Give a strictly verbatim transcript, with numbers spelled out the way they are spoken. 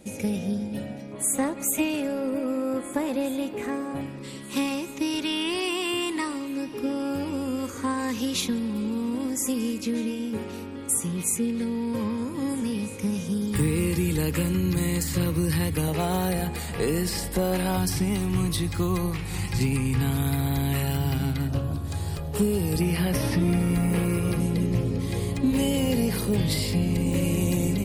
कहीं सबसे ऊपर लिखा है तेरे नाम को, ख्वाहिशों से जुड़े सिलसिलों में कहीं। तेरी लगन में सब है गवाया, इस तरह से मुझको जीना आया। तेरी हंसी मेरी खुशी